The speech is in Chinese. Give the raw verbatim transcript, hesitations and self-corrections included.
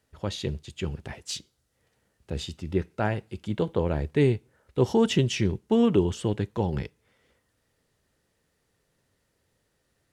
发生这种的代志。但是伫历代的基督徒内底，都好亲像保罗所伫讲的，